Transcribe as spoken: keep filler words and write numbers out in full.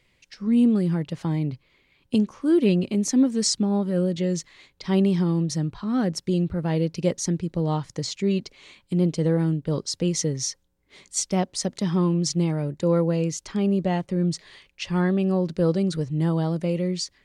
extremely hard to find, including in some of the small villages, tiny homes and pods being provided to get some people off the street and into their own built spaces. Steps up to homes, narrow doorways, tiny bathrooms, charming old buildings with no elevators.